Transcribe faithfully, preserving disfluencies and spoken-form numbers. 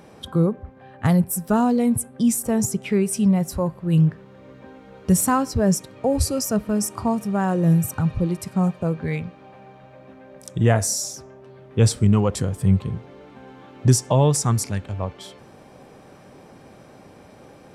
Group and its violent Eastern Security Network wing. The Southwest also suffers cult violence and political thuggery. Yes, yes, we know what you are thinking. This all sounds like a lot.